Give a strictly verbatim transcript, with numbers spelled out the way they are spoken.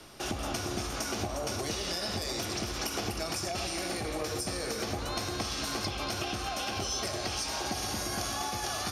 Oh, wait a minute, baby. Don't tell me you're here to work too.